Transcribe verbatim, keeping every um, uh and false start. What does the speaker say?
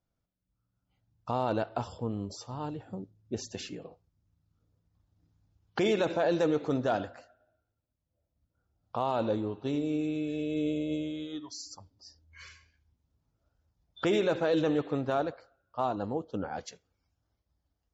قال أخ صالح يستشيره. قيل فإن لم يكن ذلك؟ قال يطيل الصمت. قيل فإن لم يكن ذلك؟ قال موت عاجل.